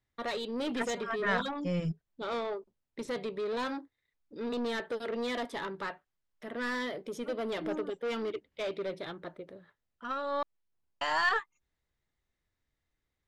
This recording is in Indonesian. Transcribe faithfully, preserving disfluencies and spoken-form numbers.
Sementara ini bisa Kasih dibilang Oke. oh, bisa dibilang miniaturnya Raja Ampat. Karena di situ banyak batu-batu yang mirip kayak di Raja Ampat itu. Oh, ya.